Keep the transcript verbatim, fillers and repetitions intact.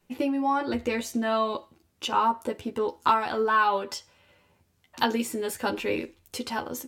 we want. Like, there's no job that people are allowed, at least in this country, to tell us